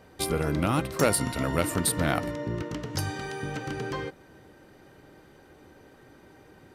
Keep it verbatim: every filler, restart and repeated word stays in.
that are not present in a reference map.